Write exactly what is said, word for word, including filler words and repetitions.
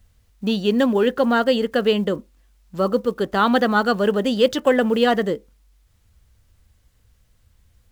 நீ இன்னும் ஒழுக்கமாக இருக்க வேண்டும். வகுப்புக்கு தாமதமாக வருவது ஏற்றுக்கொள்ள முடியாதது.